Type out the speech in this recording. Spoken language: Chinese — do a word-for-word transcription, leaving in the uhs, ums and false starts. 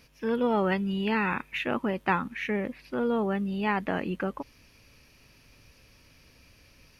斯洛文尼亚社会党是斯洛文尼亚的一个共